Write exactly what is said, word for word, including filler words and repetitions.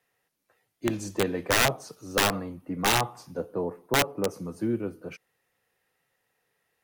Ils delegats s'han intimats da tour tuot las masüras da schucco.